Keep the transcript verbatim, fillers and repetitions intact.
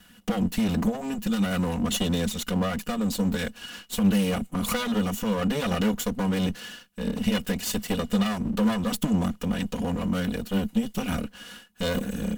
om tillgången till den här enorma kinesiska marknaden som det, som det är att man själv vill ha fördelar. Det är också att man vill eh, helt enkelt se till att den, de andra stormakterna inte har några möjligheter att utnyttja det här. Eh,